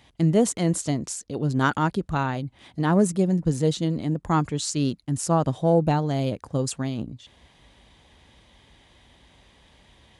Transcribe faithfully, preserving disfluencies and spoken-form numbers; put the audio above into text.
In this instance, it was not occupied, and I was given the position in the prompter seat and saw the whole ballet at close range.